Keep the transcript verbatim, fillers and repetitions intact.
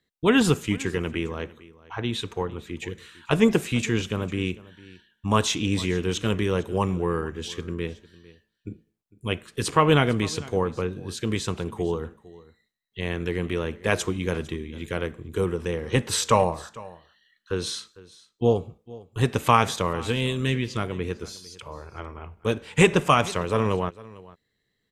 What is the future going to be like? How do you support in the future? I think the future is going to be much easier. There's going to be like one word. It's going to be like, it's probably not going to be support, but it's going to be something cooler. And they're going to be like, that's what you got to do. You got to go to there, hit the star. Because, well, hit the five stars. I mean, maybe it's not going to be hit the star. I don't know. But hit the five stars. I don't know why.